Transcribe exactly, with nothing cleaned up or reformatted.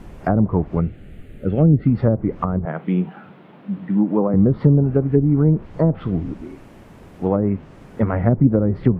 Adam Copeland. As long as he's happy, I'm happy. Do, will I miss him in the W W E ring? Absolutely. Will I? Am I happy that I still